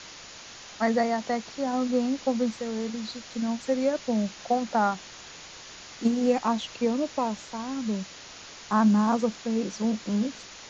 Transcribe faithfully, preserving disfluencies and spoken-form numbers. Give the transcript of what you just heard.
Mas aí até que alguém convenceu eles de que não seria bom contar. E acho que ano passado a NASA fez um, um